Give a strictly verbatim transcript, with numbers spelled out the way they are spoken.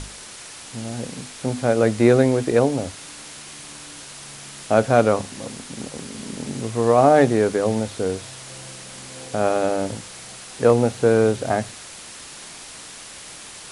Right? Sometimes like dealing with illness. I've had a, a variety of illnesses, uh, illnesses, accidents,